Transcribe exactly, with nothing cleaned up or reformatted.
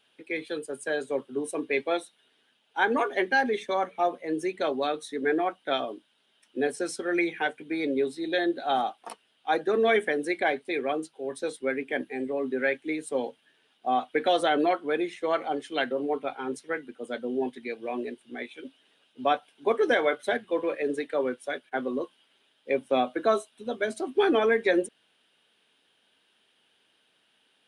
applications such as or to do some papers. I'm not entirely sure how N Z C A works. You may not uh, necessarily have to be in New Zealand. Uh, I don't know if N Z C A actually runs courses where you can enroll directly. So uh, because I'm not very sure, Anshul, I don't want to answer it because I don't want to give wrong information. But go to their website, go to N Z C A website, have a look. If uh, because to the best of my knowledge, N Z C A